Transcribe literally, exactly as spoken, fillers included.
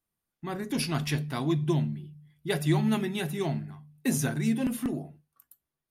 Ma rridux naċċettaw id-dommi, jagħtihomna min jagħtihomna, iżda rridu nifluhom.